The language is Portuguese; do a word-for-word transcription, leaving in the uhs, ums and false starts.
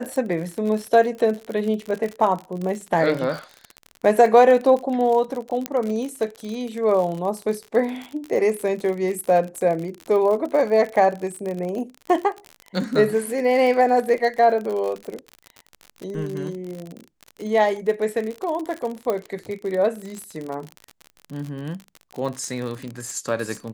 saber, vai ser uma história e tanto pra gente bater papo mais tarde. Aham. Mas agora eu tô com um outro compromisso aqui, João. Nossa, foi super interessante ouvir a história do seu amigo. Tô louca pra ver a cara desse neném. Ver se esse neném vai nascer com a cara do outro. Uhum. E, e aí depois você me conta como foi, porque eu fiquei curiosíssima. Uhum. Conto sim o fim dessas histórias aqui com